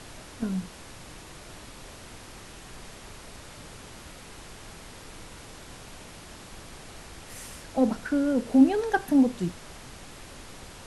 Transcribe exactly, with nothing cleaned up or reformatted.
응. 어, 막 그 공연 같은 것도 있-